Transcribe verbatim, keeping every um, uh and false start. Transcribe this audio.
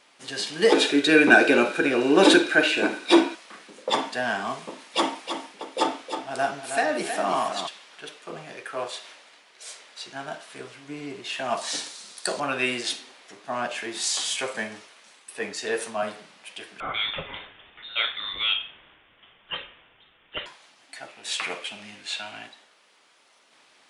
Just literally doing that again. I'm putting a lot of pressure down like that, and fairly fast. Just pulling it across. See, now that feels really sharp. Got one of these proprietary stropping things here for my different. A couple of strops on the inside.